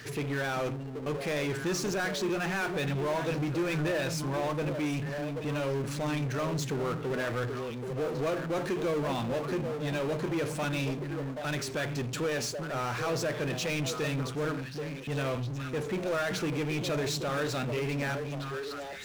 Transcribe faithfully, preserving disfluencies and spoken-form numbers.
figure out, okay, if this is actually going to happen and we're all going to be doing this, and we're all going to be, you know, flying drones to work or whatever, what what, what could go wrong? What could, you know, what could be a funny, unexpected twist? Uh, how's that going to change things? What are, you know, if people are actually giving each other stars on dating apps,